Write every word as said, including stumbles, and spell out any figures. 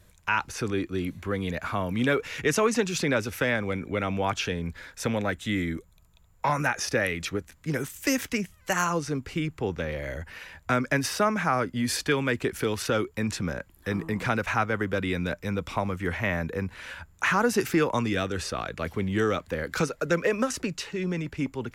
absolutely bringing it home. You know, it's always interesting as a fan when, when I'm watching someone like you on that stage with, you know, fifty thousand people there, um, and somehow you still make it feel so intimate and, oh. and kind of have everybody in the in the palm of your hand. And how does it feel on the other side, like when you're up there? Because it must be too many people to